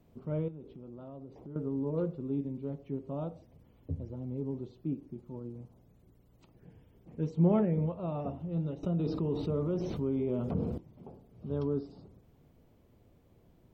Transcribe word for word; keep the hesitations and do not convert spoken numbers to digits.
Pray that you allow the Spirit of the Lord to lead and direct your thoughts as I'm able to speak before you. This morning uh, in the Sunday school service, we uh, there was